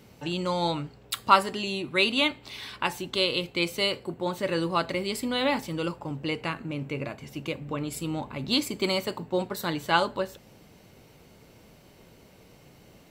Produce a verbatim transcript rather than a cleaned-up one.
vino Positively Radiant, así que este, ese cupón se redujo a tres diecinueve, haciéndolos completamente gratis, así que buenísimo allí. Si tienen ese cupón personalizado, pues